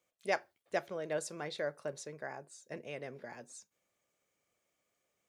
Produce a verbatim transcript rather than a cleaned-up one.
Yep, definitely know some of my share of Clemson grads and A and M grads.